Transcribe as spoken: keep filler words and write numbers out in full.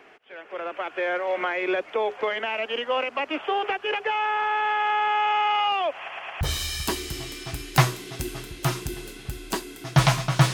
C'è ancora da parte della Roma il tocco in area di rigore, Batistuta, tira gol!